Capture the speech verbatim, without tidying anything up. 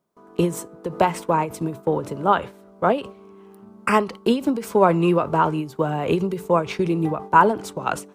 is the best way to move forward in life, right? And even before I knew what values were, even before I truly knew what balance was,